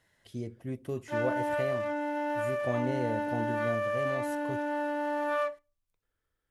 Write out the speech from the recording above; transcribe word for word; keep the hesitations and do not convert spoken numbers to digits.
qui est plutôt, tu vois, effrayant, vu qu'on est, euh, qu'on devient vraiment scotché.